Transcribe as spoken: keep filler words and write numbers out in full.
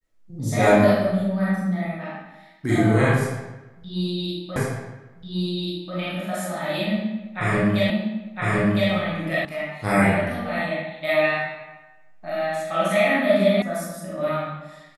Saya agak Dan kebingungan sebenarnya Kak. Eh, bingungnya, di di universitas lain kadang hmm, jad, kadang jadwalnya juga kayak mereka hmm, tuh kayak ada, eh, kalau saya kan belajarnya seratus doang.